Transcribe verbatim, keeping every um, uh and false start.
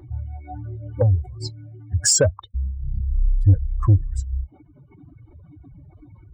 All of us, except Ted Cruz.